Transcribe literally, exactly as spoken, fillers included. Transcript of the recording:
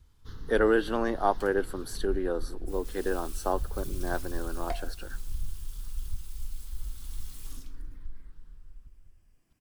It originally operated from studios located on South Clinton Avenue in Rochester.